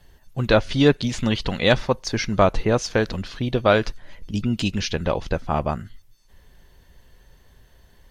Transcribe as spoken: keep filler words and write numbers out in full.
Und A vier Gießen Richtung Erfurt zwischen Bad Hersfeld und Friedewald liegen Gegenstände auf der Fahrbahn.